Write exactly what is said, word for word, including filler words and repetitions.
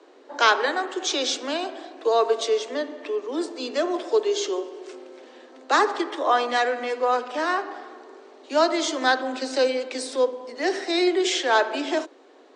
قبلا هم تو چشمه تو آب چشمه تو روز دیده بود خودشو. بعد که تو آینه رو نگاه کرد یادش اومد اون کسایی که صبح دیده خیلی شبیه